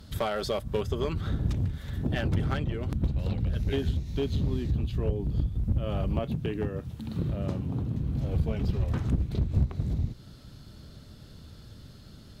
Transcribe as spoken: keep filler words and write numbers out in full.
Fires off both of them, and behind you, a dig digitally controlled, uh, much bigger um, uh, flamethrower.